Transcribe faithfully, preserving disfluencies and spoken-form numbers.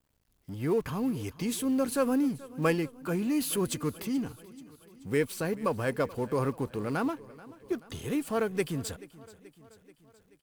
यो ठाउँ यति सुन्दर छ भनी मैले कहिल्यै सोचेको थिइनँ। वेबसाइटमा भएका फोटोहरूको तुलनामा यो धेरै फरक देखिन्छ।